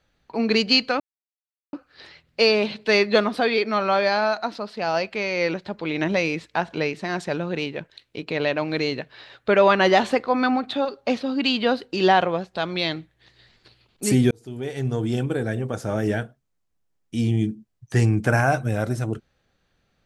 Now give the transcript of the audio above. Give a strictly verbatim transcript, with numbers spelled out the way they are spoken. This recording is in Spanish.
un grillito. Este, yo no sabía, no lo había asociado de que los chapulines le, dis- a- le dicen hacia los grillos y que él era un grillo. Pero bueno, allá se come mucho esos grillos y larvas también. Sí, Y- yo estuve en noviembre del año pasado allá y de entrada me da risa